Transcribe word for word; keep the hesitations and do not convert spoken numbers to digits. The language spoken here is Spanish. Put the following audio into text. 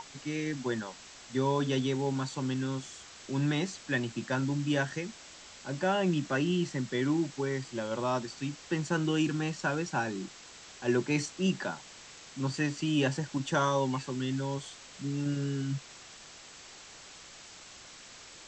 Que bueno, yo ya llevo más o menos un mes planificando un viaje. Acá en mi país, en Perú, pues la verdad estoy pensando irme, ¿sabes? Al, a lo que es Ica. No sé si has escuchado más o menos. mm,